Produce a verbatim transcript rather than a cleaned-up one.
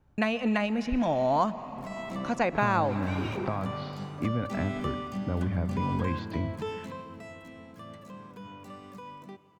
ในในไม่ใช่หมอเข้าใจเปล่า thoughts even effort that we have been wasting